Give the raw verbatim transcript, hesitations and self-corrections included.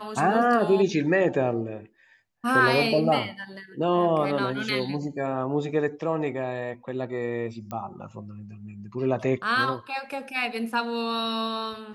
voce Ah, tu molto... dici il metal, quella Ah, è roba il là. metal. Ok, ok, No, no, no, no, non è dicevo il... musica, musica elettronica è quella che si balla fondamentalmente, pure la techno, Ah, no? ok, ok, ok, pensavo